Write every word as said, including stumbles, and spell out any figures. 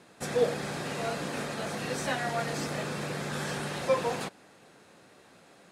Cool. Well, the center one is